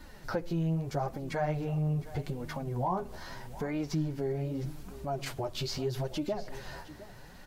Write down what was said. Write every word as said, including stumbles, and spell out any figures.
clicking, dropping, dragging, picking which one you want. Very easy, very much what you see is what you get.